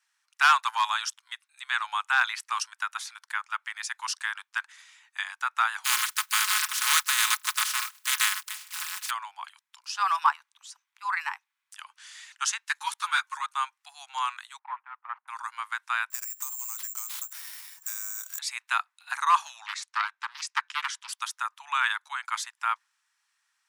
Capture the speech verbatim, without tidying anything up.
Tämä on tavallaan just nimenomaan tämä listaus, mitä tässä nyt käyt läpi, niin se koskee nyt eh, tätä ja sellaista se on oma juttunsa. Se on oma juttunsa, juuri näin. Joo. No sitten kohta me ruvetaan puhumaan Jukon työtaisteluryhmän vetäjä Terhi Tahvanaisen kanssa eh, siitä rahulista, että mistä kirstusta sitä tulee ja kuinka sitä